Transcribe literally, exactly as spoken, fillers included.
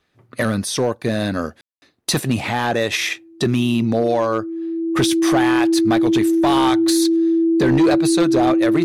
Aaron Sorkin or Tiffany Haddish, Demi Moore, Chris Pratt, Michael J. Fox. There are new episodes out every